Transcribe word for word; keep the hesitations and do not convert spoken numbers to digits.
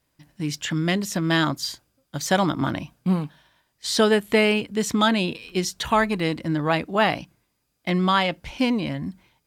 these tremendous amounts of settlement money mm. so that they this money is targeted in the right way. And my opinion